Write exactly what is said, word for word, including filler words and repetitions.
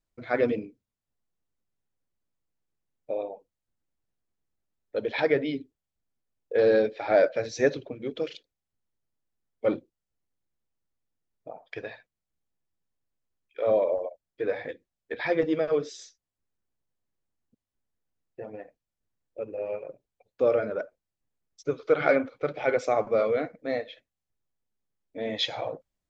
حاجه مني. اه. طب الحاجه دي آه، في ح- في اساسيات الكمبيوتر ولا؟ اه كده. اه آه، كده حلو. الحاجه دي ماوس؟ تمام. ولا اختار انا بقى؟ بس تختار حاجه، انت اخترت حاجه صعبه قوي. ماشي. ماشي حاضر.